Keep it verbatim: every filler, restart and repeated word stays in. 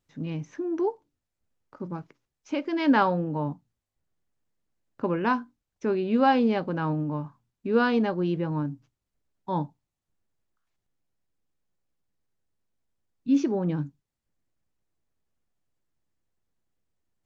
중에 승부? 그 막 최근에 나온 거. 그거 몰라? 저기 유아인하고 나온 거. 유아인하고 이병헌. 어, 이십오 년.